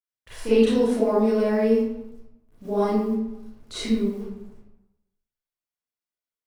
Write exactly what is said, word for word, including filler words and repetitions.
Fatal Formulary one, two.